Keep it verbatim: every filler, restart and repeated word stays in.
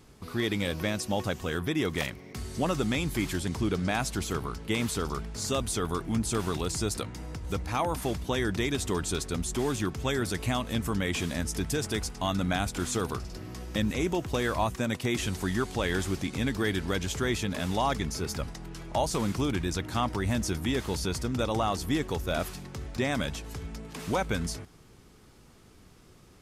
creating an advanced multiplayer video game. One of the main features include a master server, game server, sub-server, and serverless system. The powerful player data storage system stores your player's account information and statistics on the master server. Enable player authentication for your players with the integrated registration and login system. Also included is a comprehensive vehicle system that allows vehicle theft, damage, weapons,